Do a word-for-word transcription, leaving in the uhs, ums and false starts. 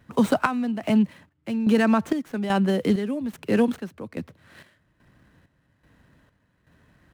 Och så använda en, en grammatik som vi hade i det romiska, romska språket.